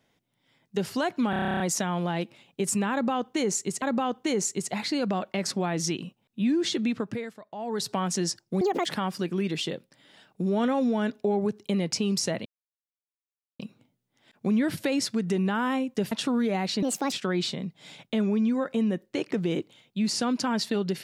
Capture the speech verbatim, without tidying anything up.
Deflect might sound like it's not about this, it's not about this, it's actually about X Y Z. You should be prepared for all responses when you approach conflict leadership, one-on-one or within a team setting. When you're faced with deny, the natural reaction is frustration. And when you are in the thick of it, you sometimes feel defeated.